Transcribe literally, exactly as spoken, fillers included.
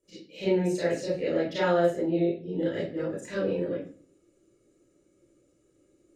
Henry starts to feel like jealous, and you you know like know what's coming, and like